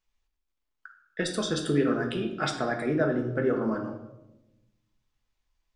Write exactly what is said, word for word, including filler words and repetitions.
Estos estuvieron aquí hasta la caída del Imperio romano.